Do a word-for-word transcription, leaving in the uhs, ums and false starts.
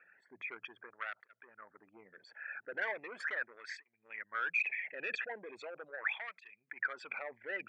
the church has been wrapped up in over the years. But now a new scandal has seemingly emerged, and it's one that is all the more haunting because of how vague